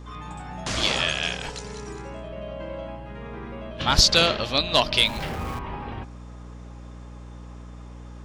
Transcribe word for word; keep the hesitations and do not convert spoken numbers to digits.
Yeah. Master of Unlocking.